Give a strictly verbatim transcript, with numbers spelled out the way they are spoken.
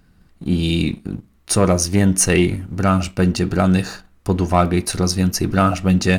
i coraz więcej branż będzie branych pod uwagę i coraz więcej branż będzie